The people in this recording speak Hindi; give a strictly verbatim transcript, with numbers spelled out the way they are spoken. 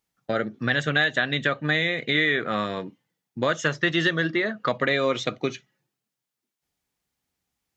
और मैंने सुना है चांदनी चौक में ये अ, बहुत सस्ती चीजें मिलती है, कपड़े और सब कुछ।